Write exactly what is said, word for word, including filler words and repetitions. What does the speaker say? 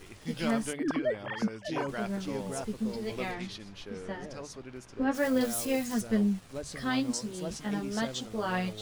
I'm doing it too now. Look at this geographical, geographical location show. Tell us what it is today. Whoever lives here has been kind to me, and I'm much obliged.